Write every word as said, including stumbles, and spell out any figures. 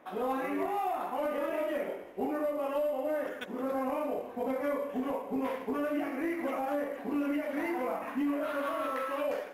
No anymore. Oye, oye, oye, uno no paloma, güey, uno no paloma, porque uno, uno, uno de Villa Agrícola, eh, uno de Villa Agrícola, y uno de